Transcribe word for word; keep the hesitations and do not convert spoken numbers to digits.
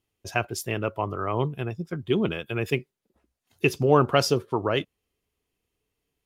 have to stand up on their own. And I think they're doing it. And I think it's more impressive for Wright